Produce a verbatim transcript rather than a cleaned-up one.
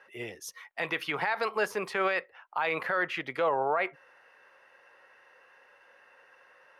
is. And if you haven't listened to it, I encourage you to go right